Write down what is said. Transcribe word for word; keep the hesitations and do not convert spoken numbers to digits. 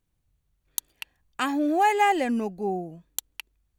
Ahuhɔ̃e la le nogo.